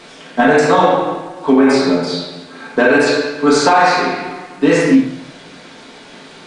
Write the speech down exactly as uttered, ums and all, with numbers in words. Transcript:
And it's no coincidence that it's precisely this